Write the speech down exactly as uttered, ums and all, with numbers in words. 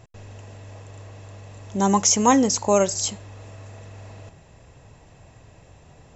на максимальной скорости